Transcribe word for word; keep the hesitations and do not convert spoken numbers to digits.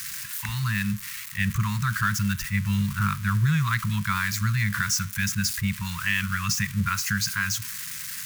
fall in and put all their cards on the table. Uh, they're really likable guys, really aggressive business people and real estate investors as